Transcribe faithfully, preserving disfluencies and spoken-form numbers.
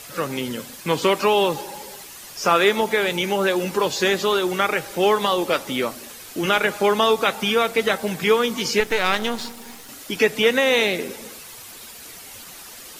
nuestros niños. Nosotros sabemos que venimos de un proceso de una reforma educativa, una reforma educativa que ya cumplió veintisiete años y que tiene